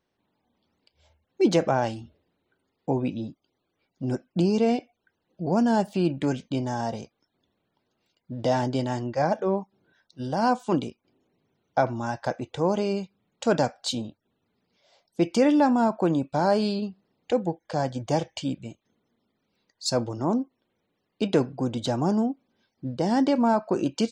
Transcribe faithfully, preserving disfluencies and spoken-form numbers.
Mi jaɓaayi, o wi'i, noɗɗiire wonaa fii dolɗinaare. Daande nangaaɗo laafunde, ammaa kaɓitoore to dabti. Fitirla maako nyipaayi to bukkaaji dartiiɓe. Sabu non, e doggudu jamanu, daande maako e